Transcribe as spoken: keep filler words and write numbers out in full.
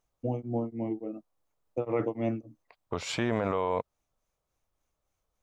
Muy, muy, muy bueno. Te lo recomiendo. Pues sí, me lo,